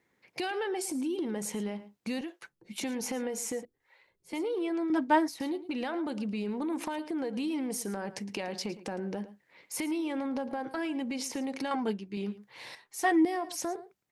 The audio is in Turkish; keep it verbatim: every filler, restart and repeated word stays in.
Görmemesi değil mesele, görüp küçümsemesi. Senin yanında ben sönük bir lamba gibiyim. Bunun farkında değil misin artık gerçekten de? Senin yanında ben aynı bir sönük lamba gibiyim. Sen ne yapsan